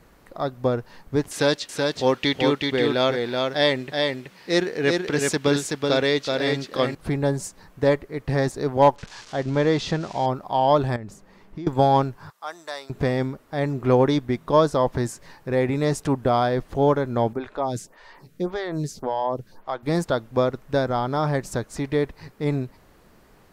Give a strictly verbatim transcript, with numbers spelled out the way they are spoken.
Akbar with such such fortitude, valor, valor and and irrepressible courage and confidence that it has evoked admiration on all hands. He won undying fame and glory because of his readiness to die for a noble cause. Even in his war against Akbar, the Rana had succeeded in